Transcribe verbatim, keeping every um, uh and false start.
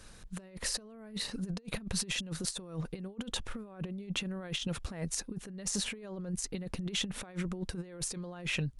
They accelerate the decomposition of the soil in order to provide a new generation of plants with the necessary elements in a condition favourable to their assimilation.